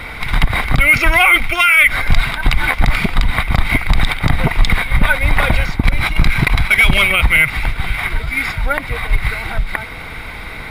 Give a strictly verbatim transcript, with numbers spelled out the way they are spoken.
It was the wrong flag! You know what I mean by just sprinting? I got one left, man. If you sprint it, they don't have time.